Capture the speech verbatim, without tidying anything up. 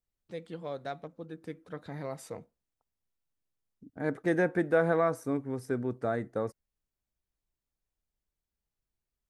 Tem que rodar pra poder ter que trocar a relação. É porque depende da relação que você botar e tal.